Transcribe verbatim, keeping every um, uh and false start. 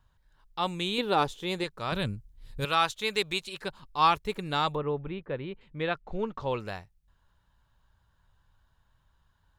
अमीर राश्ट्रें दे कारण राश्ट्रें दे बिच्च इक आर्थिक नाबरोबरी करी मेरा खून खौलदा ऐ।